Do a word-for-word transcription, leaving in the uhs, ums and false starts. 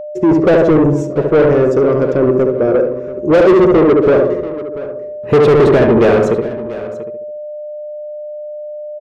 these questions beforehand, so I don't have time to think about it. What is your favorite book? Hitchhiker's Guide to the Galaxy.